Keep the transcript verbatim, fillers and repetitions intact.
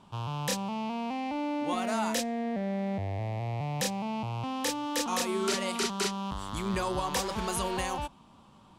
What up? Are you ready? You know I'm all up in my zone now.